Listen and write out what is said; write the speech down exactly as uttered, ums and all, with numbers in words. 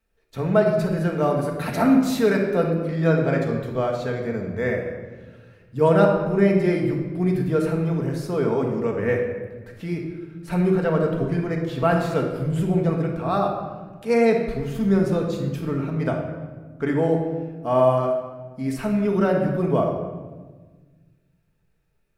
정말 이 차 대전 가운데서 가장 치열했던 일 년간의 전투가 시작이 되는데 연합군의 이제 육군이 드디어 상륙을 했어요. 유럽에. 특히 상륙하자마자 독일군의 기반시설, 군수공장들을 다 깨부수면서 진출을 합니다. 그리고 어, 이 상륙을 한 육군과